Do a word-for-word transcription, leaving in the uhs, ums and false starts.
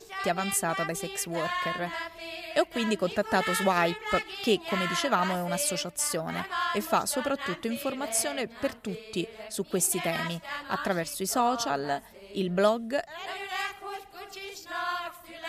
avanzata dai sex worker e ho quindi contattato Swipe, che come dicevamo è un'associazione e fa soprattutto informazione per tutti su questi temi attraverso i social, il blog